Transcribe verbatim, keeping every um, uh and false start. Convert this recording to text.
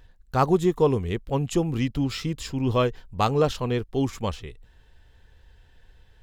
কাগজে কলমে পঞ্চম ঋতু শীত শুরু হয় বাংলা সনের পৌষ মাসে